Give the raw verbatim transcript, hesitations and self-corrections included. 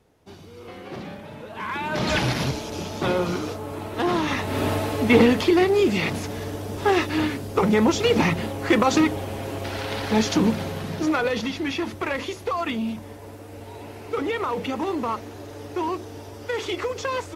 Wielki leniwiec. To niemożliwe. Chyba, że... Leszczu, znaleźliśmy się w prehistorii. To nie małpia bomba. To wehikuł czasu.